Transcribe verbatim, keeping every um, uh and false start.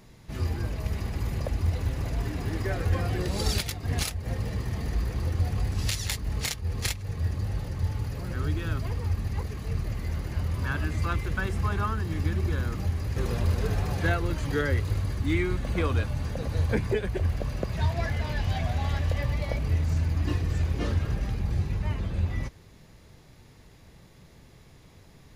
There we go. Now just slap the faceplate on and you're good to go. That looks great. You killed it. Y'all worked on it like launch every day.